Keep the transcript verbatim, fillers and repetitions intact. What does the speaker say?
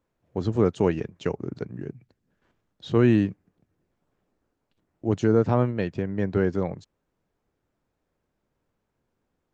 我是负责做研究的人员，所以我觉得他们每天面对这种